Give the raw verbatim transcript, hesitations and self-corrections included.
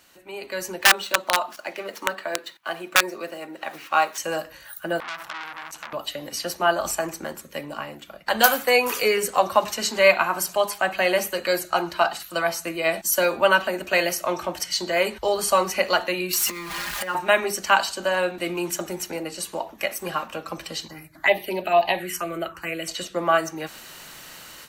With me, it goes in a gum shield box. I give it to my coach and he brings it with him every fight so that I know that I'm watching. It's just my little sentimental thing that I enjoy. Another thing is on competition day, I have a Spotify playlist that goes untouched for the rest of the year. So when I play the playlist on competition day, all the songs hit like they used to. They have memories attached to them. They mean something to me and they just what gets me hyped on competition day. Everything about every song on that playlist just reminds me of